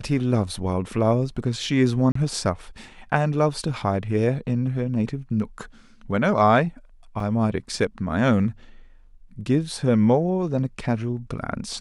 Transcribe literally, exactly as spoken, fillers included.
He loves wildflowers because she is one herself, and loves to hide here in her native nook, where no eye, I might except my own, gives her more than a casual glance.